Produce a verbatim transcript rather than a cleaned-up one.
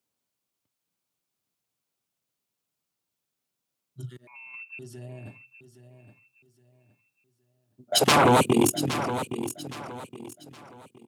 Pois é, pois é, pois é, pois é.